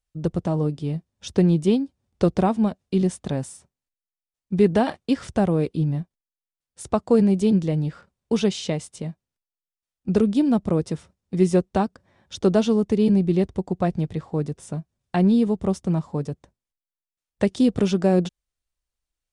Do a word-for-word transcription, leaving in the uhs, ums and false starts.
до патологии, что не день, то травма или стресс. Беда – их второе имя. Спокойный день для них – уже счастье. Другим, напротив, везет так, что даже лотерейный билет покупать не приходится, они его просто находят. Такие прожигают